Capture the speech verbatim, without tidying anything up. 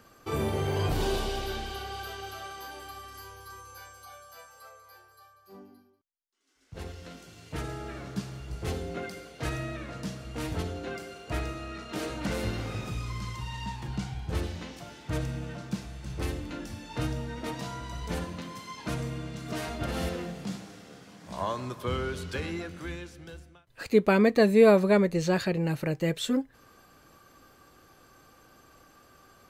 Χτυπάμε τα δύο αυγά με τη ζάχαρη να αφρατέψουν.